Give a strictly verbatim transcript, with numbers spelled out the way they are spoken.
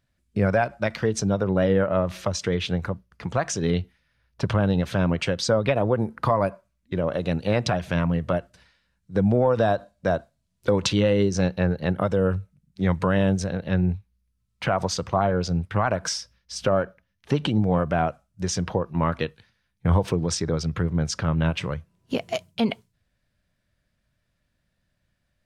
you know, that, that creates another layer of frustration and co- complexity to planning a family trip. So again, I wouldn't call it, you know, again, anti-family, but the more that, that O T As and, and, and other, you know, brands and, and travel suppliers and products start thinking more about this important market, you know, hopefully we'll see those improvements come naturally. Yeah. And